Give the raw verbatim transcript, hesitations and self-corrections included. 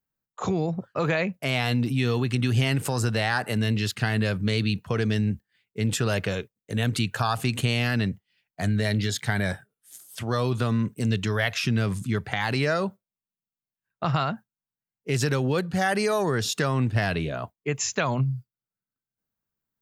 Cool. Okay. And, you know, we can do handfuls of that and then just kind of maybe put them in into like a an empty coffee can and and then just kind of throw them in the direction of your patio. Uh-huh. Is it a wood patio or a stone patio? It's stone.